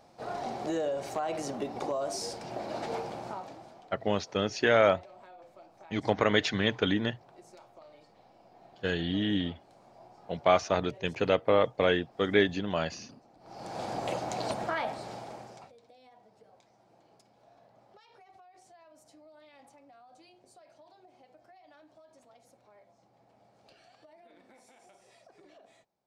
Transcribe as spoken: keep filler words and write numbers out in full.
The flag is a big plus. A constância e o comprometimento ali, né? E aí, com o passar do tempo, já dá pra, pra ir progredindo mais.